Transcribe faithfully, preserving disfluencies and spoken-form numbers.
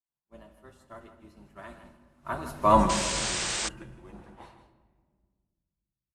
When I first started using Dragon, I was bummed.